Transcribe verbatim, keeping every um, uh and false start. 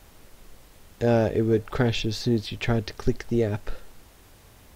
uh, it would crash as soon as you tried to click the app.